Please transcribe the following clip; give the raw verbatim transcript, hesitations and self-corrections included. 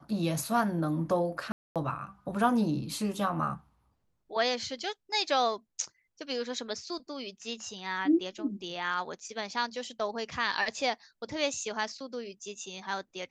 也算能都看过吧。我不知道你是这样吗？我也是，就那种，就比如说什么《速度与激情》啊，《碟中谍》啊，我基本上就是都会看，而且我特别喜欢《速度与激情》还有《碟